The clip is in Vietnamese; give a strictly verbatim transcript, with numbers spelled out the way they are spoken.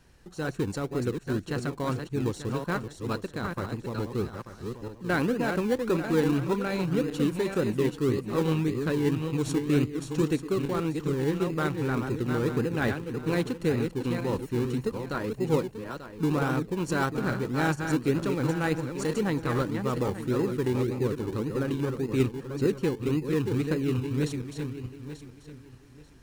quốc gia chuyển giao quyền lực từ cha sang con như một số nước khác và tất cả phải thông qua bầu cử. Đảng nước Nga Thống nhất cầm quyền hôm nay nhất trí phê chuẩn đề cử ông Mikhail Mishustin, chủ tịch cơ quan thuế liên bang làm thủ tướng mới của nước này, ngay trước thềm cuộc bỏ phiếu chính thức tại Quốc hội. Duma quốc gia tức Hạ viện Nga dự kiến trong ngày hôm nay sẽ tiến hành thảo luận và bỏ phiếu về đề nghị của Tổng thống Vladimir Putin giới thiệu ứng viên Mikhail Mishustin.